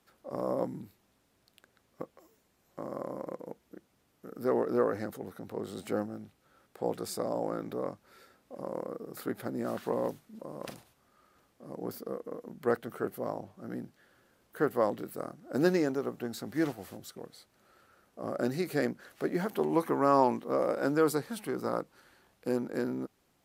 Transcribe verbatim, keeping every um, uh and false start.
Um, uh, there were there were a handful of composers, German, Paul Dessau, and uh, uh, Three Penny Opera uh, uh, with uh, Brecht and Kurt Weill. I mean, Kurt Weill did that, and then he ended up doing some beautiful film scores. Uh, and he came, but you have to look around, uh, and there's a history of that in in